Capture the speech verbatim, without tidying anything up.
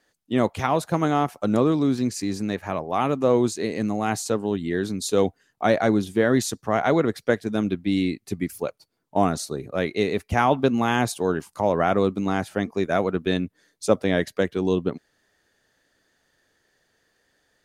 you know, Cal's coming off another losing season. They've had a lot of those in the last several years. And so I, I was very surprised. I would have expected them to be, to be flipped, honestly. Like if Cal had been last, or if Colorado had been last, frankly, that would have been something I expected a little bit.